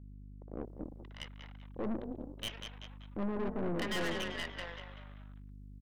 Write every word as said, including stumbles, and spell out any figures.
And everything that